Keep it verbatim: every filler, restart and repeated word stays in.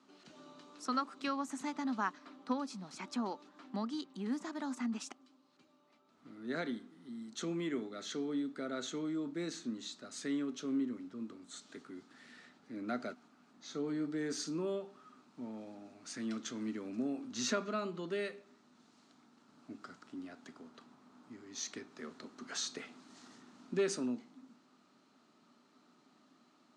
その苦境を支えたのは当時の社長茂木雄三郎さんでした。やはり調味料が醤油から醤油をベースにした専用調味料にどんどん移っていく中、醤油ベースの専用調味料も自社ブランドで本格的にやっていこうという意思決定をトップがして、でその